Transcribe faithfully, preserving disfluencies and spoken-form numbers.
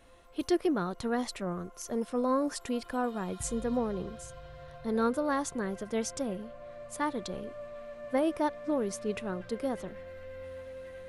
He took him out to restaurants and for long streetcar rides in the mornings, and on the last night of their stay, Saturday, they got gloriously drunk together.